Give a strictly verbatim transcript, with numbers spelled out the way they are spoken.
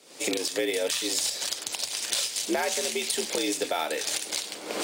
in this video. She's not going to be too pleased about it.